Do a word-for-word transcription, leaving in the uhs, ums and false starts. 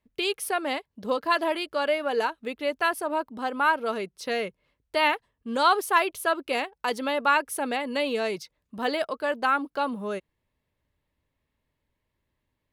टीक समय धोखाधड़ी करयवला विक्रेतासभक भरमार रहैत छै, तेँ नव साइटसबकेँ अजमयबाक समय नहि अछि, भले ओकर दाम कम होय।